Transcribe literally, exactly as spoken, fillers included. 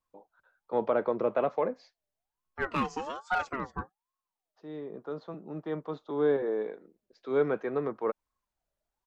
como para contratar a Forest. Ok, sí, sí, sí, los conozco. Sí, entonces un, un tiempo estuve, estuve metiéndome por